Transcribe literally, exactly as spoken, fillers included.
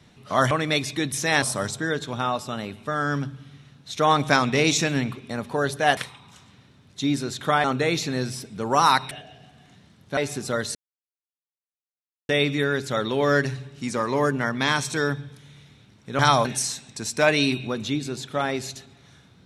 Our only makes good sense, our spiritual house on a firm, strong foundation, and, and of course that Jesus Christ foundation is the rock. Christ is our Savior, it's our Lord. He's our Lord and our Master. It helps to study what Jesus Christ